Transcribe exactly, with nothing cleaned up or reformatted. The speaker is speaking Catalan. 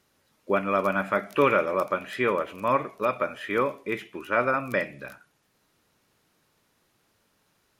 Quan la benefactora de la pensió es mor, la pensió és posada en venda.